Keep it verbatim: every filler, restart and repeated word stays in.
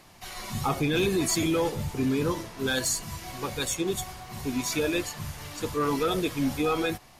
A finales del siglo primero, las vacaciones judiciales se prolongaron definitivamente.